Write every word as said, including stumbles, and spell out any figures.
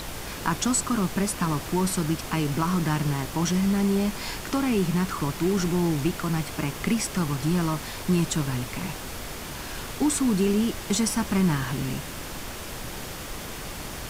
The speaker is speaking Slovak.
A čoskoro prestalo pôsobiť aj blahodárne požehnanie, ktoré ich nadchlo túžbou vykonať pre Kristovo dielo niečo veľké. Usúdili, že sa prenáhlili.